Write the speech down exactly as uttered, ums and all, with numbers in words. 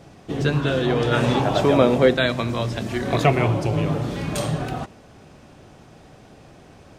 真的有人出门会带环保餐具吗？好像没有很重要。